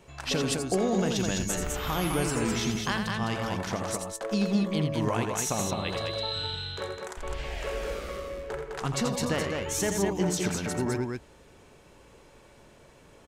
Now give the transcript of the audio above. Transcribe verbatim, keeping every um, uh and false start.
shows all measurements in high resolution and high contrast, even in bright sunlight. Until today, several instruments were